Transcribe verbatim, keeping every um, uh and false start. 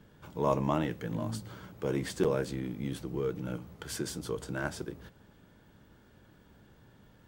A lot of money had been lost, but he still, as you use the word, you know, persistence or tenacity.